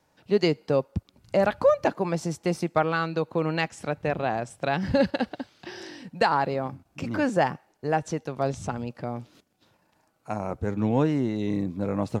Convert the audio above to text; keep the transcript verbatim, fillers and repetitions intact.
Gli ho detto, eh, racconta come se stessi parlando con un extraterrestre. Dario, che mm. cos'è l'aceto balsamico? Ah, per noi, nella nostra